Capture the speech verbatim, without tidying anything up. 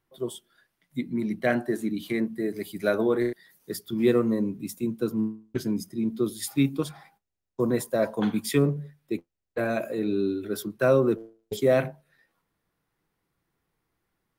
otros militantes, dirigentes, legisladores, estuvieron en distintas en distintos distritos con esta convicción de que era el resultado de privilegiar